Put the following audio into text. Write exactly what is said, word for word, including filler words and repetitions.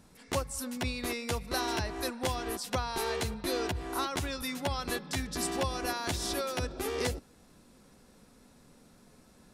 What's the meaning of life and what is right and good? I really wanna do just what I should. If